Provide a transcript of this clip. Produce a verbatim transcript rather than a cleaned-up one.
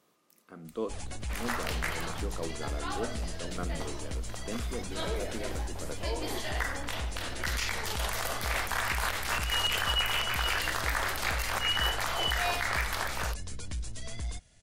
Amb tot, no hi ha una relació causal evident entre un alt nivell de resistència i una ràpida recuperació.